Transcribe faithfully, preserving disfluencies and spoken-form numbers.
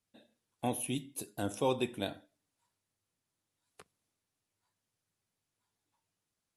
Ensuite un fort déclin.